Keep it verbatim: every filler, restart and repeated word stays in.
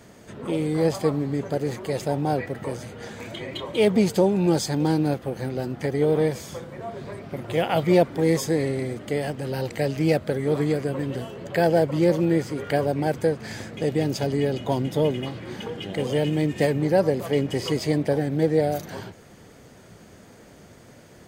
Y este me parece que está mal, porque he visto unas semanas, por ejemplo, anteriores, porque había pues eh, que de la alcaldía periódicamente, cada viernes y cada martes debían salir el control, ¿no? Que realmente, mira, del frente se sientan en media